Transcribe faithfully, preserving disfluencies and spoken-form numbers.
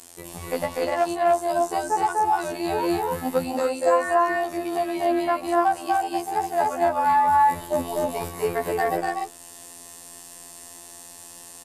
Un poquito de guitarra, un poquito de iluminación y eso se lo ponemos perfectamente.